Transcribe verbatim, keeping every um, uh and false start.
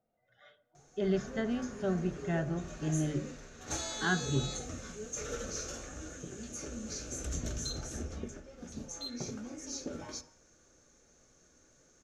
El estadio está ubicado en el Av.